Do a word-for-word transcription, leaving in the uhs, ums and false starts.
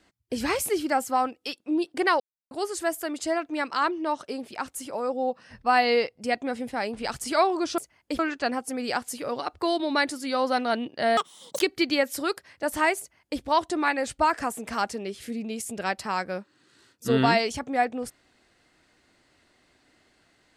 ich weiß nicht, wie das war. Und ich, mi, genau, große Schwester Michelle hat mir am Abend noch irgendwie achtzig Euro, weil die hat mir auf jeden Fall irgendwie achtzig Euro geschuldet. Ich, dann hat sie mir die achtzig Euro abgehoben und meinte so, yo, Sandra, äh, ich geb dir die jetzt zurück. Das heißt, ich brauchte meine Sparkassenkarte nicht für die nächsten drei Tage. So, mhm. weil ich habe mir halt nur